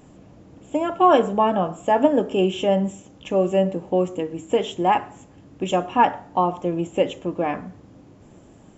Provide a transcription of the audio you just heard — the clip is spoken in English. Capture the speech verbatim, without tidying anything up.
Singapore is one of seven locations chosen to host the research labs which are part of the research programme